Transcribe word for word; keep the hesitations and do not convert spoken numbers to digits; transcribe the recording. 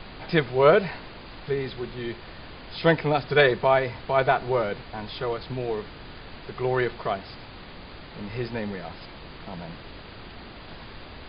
active word. Please would you strengthen us today by, by that word and show us more of the glory of Christ. In his name we ask. Amen.